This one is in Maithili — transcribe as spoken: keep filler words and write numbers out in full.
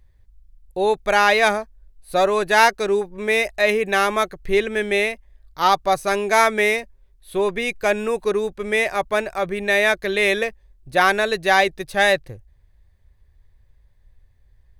ओ प्रायः सरोजाक रूपमे एहि नामक फिल्ममे आ पसंगामे सोबिकन्नुक रूपमे अपन अभिनयक लेल जानल जाइत छथि।